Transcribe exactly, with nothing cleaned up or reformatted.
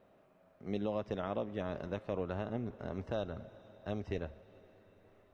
من لغة العرب ذكروا لها أمثالا أمثلة